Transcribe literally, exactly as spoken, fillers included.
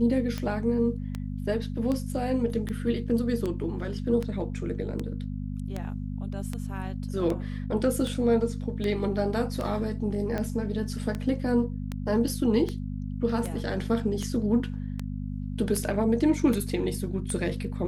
niedergeschlagenen Selbstbewusstsein, mit dem Gefühl, ich bin sowieso dumm, weil ich bin auf der Hauptschule gelandet. Ja, und das ist halt... So, äh, und das ist schon mal das Problem. Und dann dazu arbeiten, den erstmal wieder zu verklickern. Nein, bist du nicht. Du hast ja. dich einfach nicht so gut... Du bist einfach mit dem Schulsystem nicht so gut zurechtgekommen.